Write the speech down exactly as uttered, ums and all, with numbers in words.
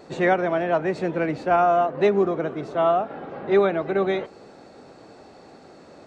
Llegar de manera descentralizada, desburocratizada, y bueno, creo que